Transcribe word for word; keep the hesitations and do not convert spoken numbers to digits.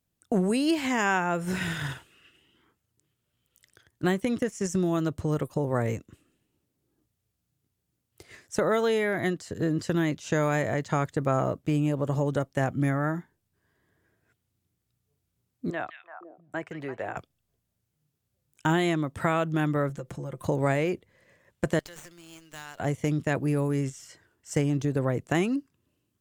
we have, and I think this is more on the political right. So earlier in, t- in tonight's show, I, I talked about being able to hold up that mirror. No, no, I can do that. I am a proud member of the political right, but that doesn't mean that I think that we always say and do the right thing.